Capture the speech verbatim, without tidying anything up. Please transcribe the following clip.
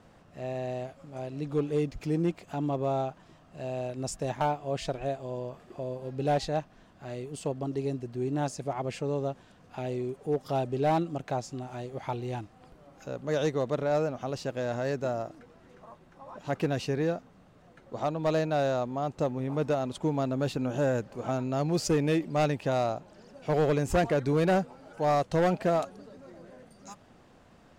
legal aid clinic amaba nasteexa oo sharci oo oo bilaash ah ay u soo bandhigeen dadweynaha sifa cabashadooda ay u qaabilaan markaasna ay u xaliyaan. magacayga waa Barre Aadan, waxaan la shaqeeyaa hay'adda Hakina Sharia. waxaan u maleynayaa maanta muhiimadda aan isku imaana meeshan waxay ahayd waxaan naamuusaynay maalinka xuquuqul insaanka dadweynaha waa tobanka